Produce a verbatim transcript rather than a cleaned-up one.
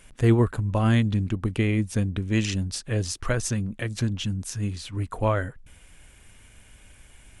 They were combined into brigades and divisions as pressing exigencies required.